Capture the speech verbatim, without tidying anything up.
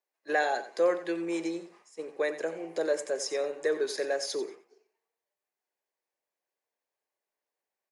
La Tour du Midi se encuentra junto a la estación de Bruselas Sur.